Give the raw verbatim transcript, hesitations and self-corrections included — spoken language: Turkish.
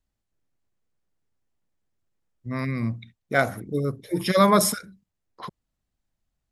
Hmm. Ya e, kurcalaması